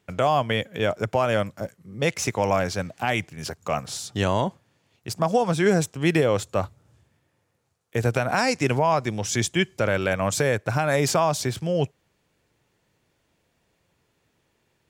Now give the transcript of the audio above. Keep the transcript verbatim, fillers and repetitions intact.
daami ja, ja paljon meksikolaisen äitinsä kanssa. Joo. Ja sitten mä huomasin yhdestä videosta, että tämän äitin vaatimus siis tyttärelleen on se, että hän ei saa siis muut